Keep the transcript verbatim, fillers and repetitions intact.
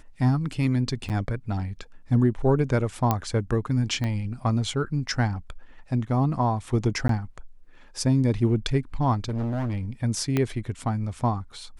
Am came into camp at night and reported that a fox had broken the chain on a certain trap and gone off with the trap, saying that he would take Pont in the morning and see if he could find the fox.